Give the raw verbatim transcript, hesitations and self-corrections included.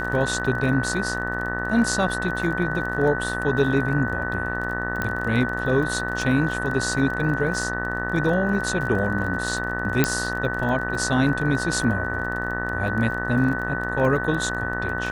crossed to Dempsey's and substituted the corpse for the living body, the grave clothes changed for the silken dress with all its adornments, this the part assigned to Missus Murdoch, who had met them at Coracle's cottage.